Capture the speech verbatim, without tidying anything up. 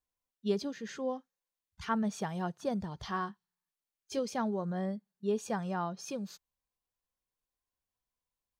也就是说，他们想要见到他，就像我们也想要幸福。